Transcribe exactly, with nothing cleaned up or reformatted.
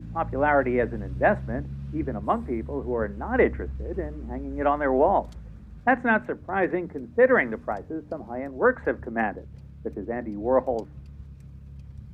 popularity as an investment, even among people who are not interested in hanging it on their walls. That's not surprising considering the prices some high-end works have commanded, such as Andy Warhol's